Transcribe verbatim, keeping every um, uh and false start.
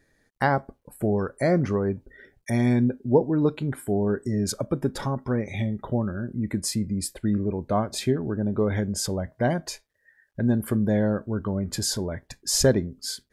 app for Android. And what we're looking for is up at the top right hand corner, you could see these three little dots here. We're going to go ahead and select that. And then from there, we're going to select settings.